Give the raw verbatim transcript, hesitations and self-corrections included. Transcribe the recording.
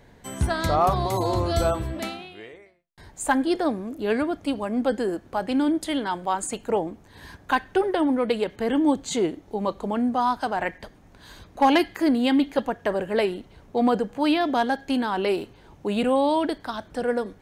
சங்கீதம் எழுபத்தி ஒன்பது பதினொன்றில் நாம் வாசிக்கிறோம், கட்டுண்டவனுடைய பெருமூச்சு உமக்கு முன்பாக வரட்டும், கொலைக்கு நியமிக்கப்பட்டவர்களை உமது புய பலத்தினாலே உயிரோடு காத்தருளும்.